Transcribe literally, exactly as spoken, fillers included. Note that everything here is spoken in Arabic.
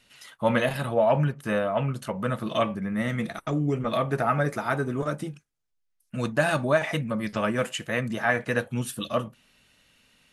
هو من الاخر هو عملة عملة ربنا في الارض، لان هي من اول ما الارض اتعملت لحد دلوقتي، والذهب واحد ما بيتغيرش، فاهم؟ دي حاجة كده كنوز في الارض